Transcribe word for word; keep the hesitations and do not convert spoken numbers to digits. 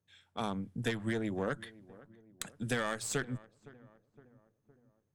Um, they really work. There are certain